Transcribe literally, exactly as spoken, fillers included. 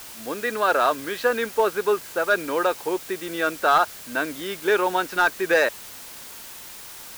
ಮುಂದಿನ ವಾರ mission impossible seven ನೋಡಕ್ ಹೋಗ್ತಿದೀನಿ ಅಂತ ನಂಗೆ ಈಗ್ಲೇ ರೋಮಾಂಚನ ಆಗ್ತಿದೆ.